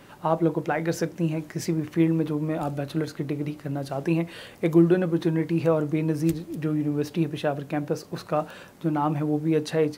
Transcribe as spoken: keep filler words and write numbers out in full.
आप लोग अप्लाई कर सकती हैं किसी भी फील्ड में जो में आप बैचलर्स की डिग्री करना चाहती हैं। एक गोल्डन अपॉर्चुनिटी है और बेनज़ीर जो यूनिवर्सिटी है पेशावर कैंपस, उसका जो नाम है वो भी अच्छा है।